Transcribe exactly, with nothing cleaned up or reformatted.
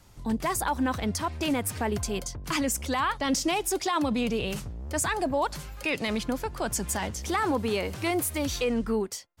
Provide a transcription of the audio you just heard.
Und das auch noch in Top-D-Netz-Qualität. Alles klar? Dann schnell zu klarmobil punkt de. Das Angebot gilt nämlich nur für kurze Zeit. Klarmobil. Günstig in gut.